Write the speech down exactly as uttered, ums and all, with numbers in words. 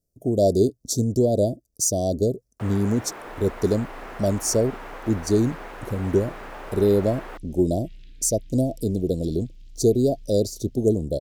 കൂടാതെ ചിന്ദ്വാര, സാഗർ, നീമുച്ച്, രത്ലം, മന്ദ്സൗർ, ഉജ്ജയിൻ, ഖണ്ഡ്വ, രേവ, ഗുണ, സത്ന എന്നിവിടങ്ങളിലും ചെറിയ എയർ സ്ട്രിപ്പുകളുണ്ട്.